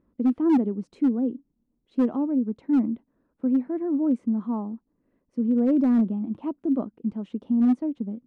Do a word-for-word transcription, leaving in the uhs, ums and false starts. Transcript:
but he found that it was too late. She had already returned, for he heard her voice in the hall. So he lay down again and kept the book until she came in search of it.